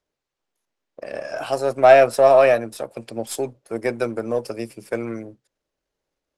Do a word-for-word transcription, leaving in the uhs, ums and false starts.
آه، حصلت معايا بصراحة، اه يعني بصراحة كنت مبسوط جدا بالنقطة دي في الفيلم.